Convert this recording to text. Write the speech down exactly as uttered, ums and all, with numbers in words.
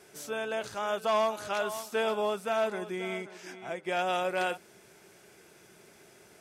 سل خزان خسته و زردی اگر از